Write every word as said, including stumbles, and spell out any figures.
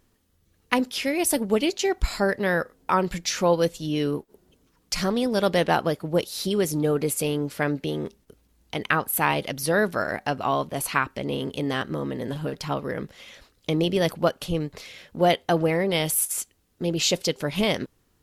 I'm curious, like, what did your partner on patrol with you tell me a little bit about, like, what he was noticing from being an outside observer of all of this happening in that moment in the hotel room, and maybe like what came, what awareness maybe shifted for him?